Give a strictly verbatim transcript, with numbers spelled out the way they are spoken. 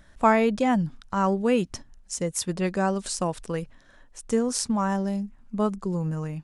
"Fire again. I'll wait," said Svidrigaïlov softly, still smiling, but gloomily.